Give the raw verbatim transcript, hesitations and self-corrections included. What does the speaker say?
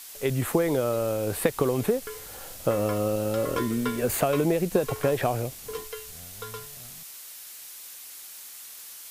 Et du foin euh, sec que l'on fait, euh, ça a le mérite d'être pris en charge.